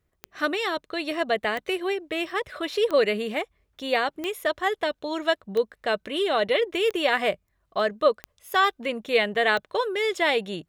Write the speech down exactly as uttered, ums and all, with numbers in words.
हमें आपको यह बताते हुए बेहद खुशी हो रही है कि आपने सफलतापूर्वक बुक का प्री ऑर्डर दे दिया है और बुक सात दिन के अंदर आपको मिल जाएगी।